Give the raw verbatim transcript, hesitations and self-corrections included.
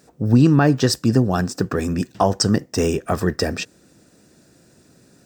we might just be the ones to bring the ultimate day of redemption.